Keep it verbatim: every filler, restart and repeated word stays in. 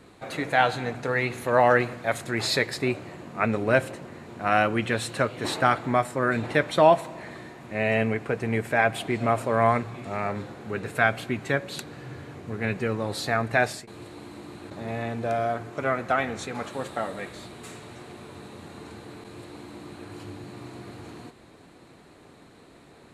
two thousand three Ferrari F three sixty on the lift. Uh, we just took the stock muffler and tips off, and we put the new FabSpeed muffler on um, with the FabSpeed tips. We're going to do a little sound test and uh, put it on a dyno and see how much horsepower it makes.